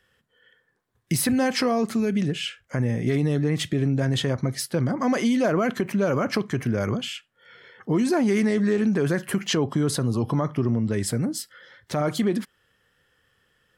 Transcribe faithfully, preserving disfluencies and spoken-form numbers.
İsimler çoğaltılabilir. Hani yayın evlerinin hiçbirinden şey yapmak istemem. Ama iyiler var, kötüler var, çok kötüler var. O yüzden yayın evlerinde özellikle Türkçe okuyorsanız, okumak durumundaysanız takip edip